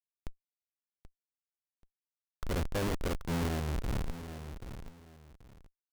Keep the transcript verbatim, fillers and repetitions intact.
пропала пропала